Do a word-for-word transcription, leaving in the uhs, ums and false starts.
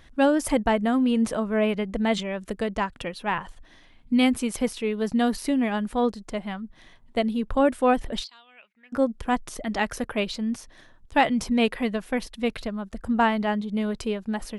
Rose had by no means overrated the measure of the good doctor's wrath. Nancy's history was no sooner unfolded to him than he poured forth a shower of mingled threats and execrations, threatened to make her the first victim of the combined ingenuity of Messrs.